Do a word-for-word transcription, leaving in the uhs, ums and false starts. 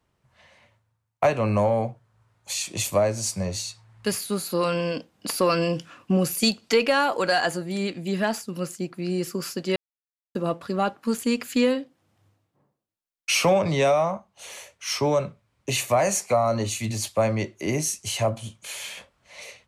I don't know. Ich, ich weiß es nicht. Bist du so ein, so ein Musikdigger? Oder also wie, wie hörst du Musik? Wie suchst du dir überhaupt Privatmusik viel? Schon, ja. Schon. Ich weiß gar nicht, wie das bei mir ist. Ich habe